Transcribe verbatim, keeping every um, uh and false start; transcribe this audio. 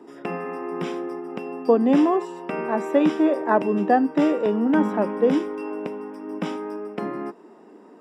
Ponemos aceite abundante en una sartén.